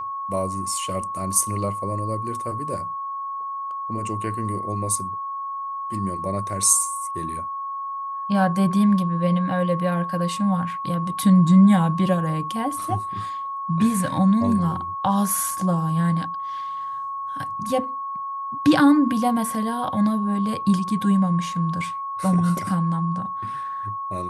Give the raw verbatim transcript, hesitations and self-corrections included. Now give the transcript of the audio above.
Bazı şart hani sınırlar falan olabilir tabii de. Ama çok yakın gö- olması bilmiyorum bana ters geliyor. Ya dediğim gibi benim öyle bir arkadaşım var. Ya bütün dünya bir araya gelse biz onunla Anladım. asla yani ya bir an bile mesela ona böyle ilgi duymamışımdır romantik anlamda.